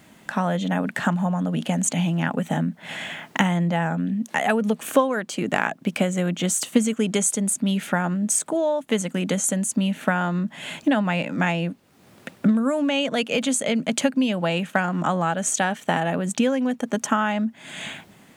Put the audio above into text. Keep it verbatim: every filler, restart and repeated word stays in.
college, and I would come home on the weekends to hang out with him. And um, I would look forward to that because it would just physically distance me from school, physically distance me from, you know, my my roommate. Like it just, it, it took me away from a lot of stuff that I was dealing with at the time.